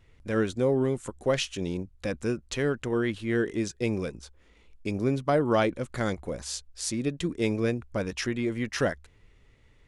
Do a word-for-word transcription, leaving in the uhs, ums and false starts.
There is no room for questioning that the territory here is England's. England's by right of conquest, ceded to England by the Treaty of Utrecht.